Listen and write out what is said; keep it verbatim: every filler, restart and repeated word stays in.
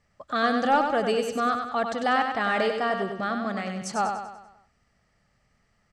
आन्ध्र प्रदेशमा अट्ला टाडेका रूपमा मनाइन्छ।